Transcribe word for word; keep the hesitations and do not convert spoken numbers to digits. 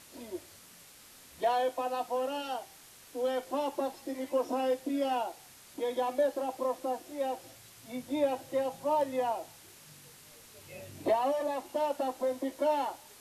για επαναφορά του ΕΦΑΠΑ στην εικοσαετία και για μέτρα προστασίας, υγείας και ασφάλειας. Για όλα αυτά τα αφεντικά